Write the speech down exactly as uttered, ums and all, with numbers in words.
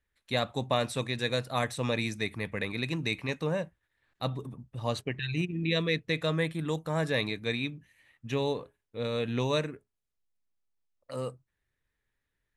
कि आपको पाँच सौ की जगह आठ सौ मरीज देखने पड़ेंगे, लेकिन देखने तो हैं। अब हॉस्पिटल ही इंडिया में इतने कम है कि लोग कहाँ जाएंगे, गरीब जो लोअर